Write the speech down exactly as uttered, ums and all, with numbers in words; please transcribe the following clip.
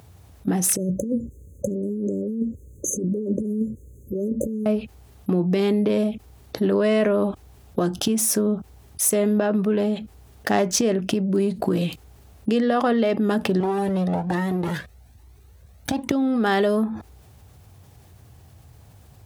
Masato, kalangala, cibede, yankai, mubende, lwero, wakiso, sembabule, kacel ki buikwe. Giloko leb ma kilwongo ni Luganda. Ki tung malo